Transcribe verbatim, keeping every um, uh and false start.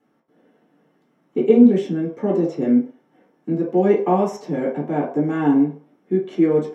The Englishman prodded him, and the boy asked her about the man who cured